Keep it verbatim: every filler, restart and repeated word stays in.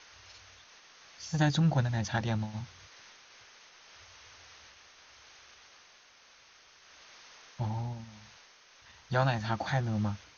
是在中国的奶茶店吗？哦，摇奶茶快乐吗？